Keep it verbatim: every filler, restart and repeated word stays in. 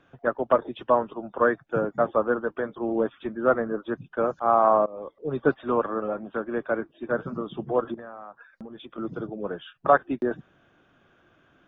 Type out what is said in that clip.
Iaco participa într-un proiect Casa Verde pentru eficientizare energetică a unităților administrative care, care sunt în subordinea municipiului Târgu Mureș. Practic, este